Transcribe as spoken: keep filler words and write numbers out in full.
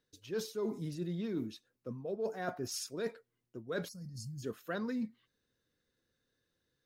It's just so easy to use. The mobile app is slick. The website is user-friendly.